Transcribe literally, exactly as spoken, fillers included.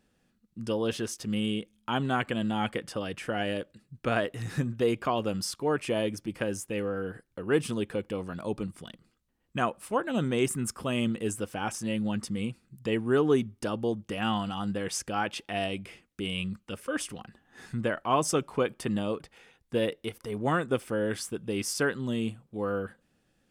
delicious to me. I'm not going to knock it till I try it, but they call them scorch eggs because they were originally cooked over an open flame. Now, Fortnum and Mason's claim is the fascinating one to me. They really doubled down on their Scotch egg being the first one. They're also quick to note that if they weren't the first, that they certainly were